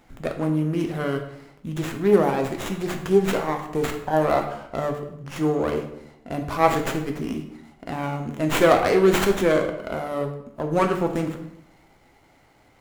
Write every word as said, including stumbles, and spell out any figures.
that when you meet her, you just realize that she just gives off this aura of joy and positivity. Um, and so it was such a, a, a wonderful thing